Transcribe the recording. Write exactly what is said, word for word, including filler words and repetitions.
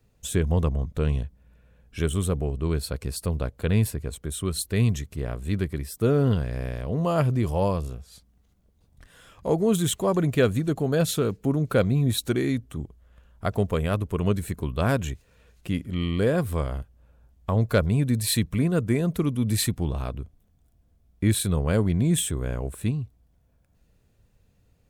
Sermão da Montanha, Jesus abordou essa questão da crença que as pessoas têm de que a vida cristã é um mar de rosas. Alguns descobrem que a vida começa por um caminho estreito, acompanhado por uma dificuldade que leva a um caminho de disciplina dentro do discipulado. Esse não é o início, é o fim.